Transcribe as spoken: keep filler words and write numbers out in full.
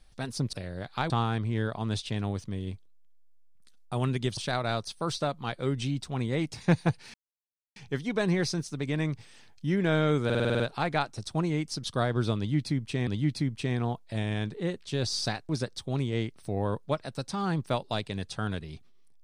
spent some time here on this channel with me. I wanted to give shout outs. First up, my O G twenty-eight. If you've been here since the beginning, you know that I got to twenty-eight subscribers on the YouTube channel, the YouTube channel, and it just sat was at twenty-eight for what at the time felt like an eternity.